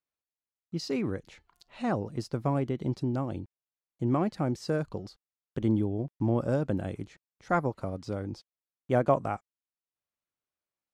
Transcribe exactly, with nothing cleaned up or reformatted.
You see, Rich, hell is divided into nine. In my time, circles, but in your, more urban age, travel card zones. Yeah, I got that.